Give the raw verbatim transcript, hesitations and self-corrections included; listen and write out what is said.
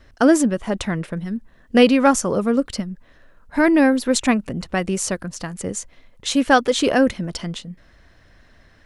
Elizabeth had turned from him. Lady Russell overlooked him. Her nerves were strengthened by these circumstances. She felt that she owed him attention.